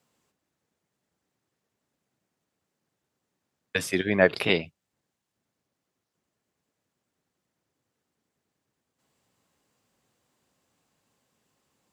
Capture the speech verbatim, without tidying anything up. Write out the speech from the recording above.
Destino final, ¿qué?